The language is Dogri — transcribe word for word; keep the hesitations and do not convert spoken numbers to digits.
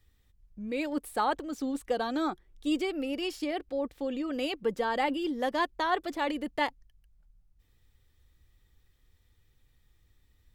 में उत्साहत मसूस करा ना आं की जे मेरे शेयर पोर्टफोलियो ने बजारै गी लगातार पछाड़ी दित्ता ऐ।